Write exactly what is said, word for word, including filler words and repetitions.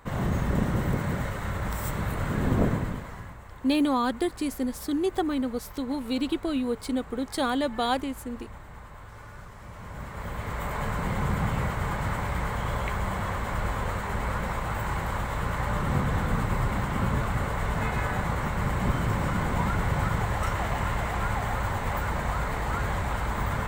నేను ఆర్డర్ చేసిన సున్నితమైన వస్తువు విరిగిపోయి వచ్చినప్పుడు చాలా బాధేసింది.